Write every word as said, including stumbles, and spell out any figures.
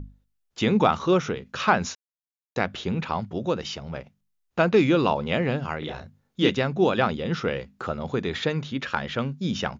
尽管喝水看似再平常不过的行为，但对于老年人而言，夜间过量饮水可能会对身体产生意想